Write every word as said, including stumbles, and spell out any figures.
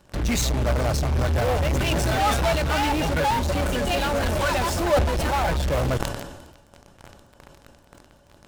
Da relação que vai ter. Mas tem que ser uma escolha para o ministro da Justiça, será uma escolha sua, pessoal? Mas